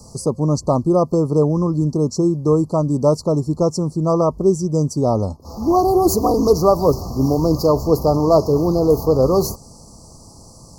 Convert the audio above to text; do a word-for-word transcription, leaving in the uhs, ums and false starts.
să pună ștampila pe vreunul dintre cei doi candidați calificați în finala prezidențială. Nu are rost să mai mergi la vot, din moment ce au fost anulate unele fără rost.